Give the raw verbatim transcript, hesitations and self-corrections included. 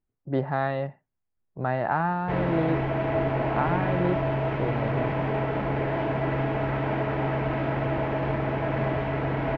behind my eyelid eyelid เพลงอะไรเนี่ย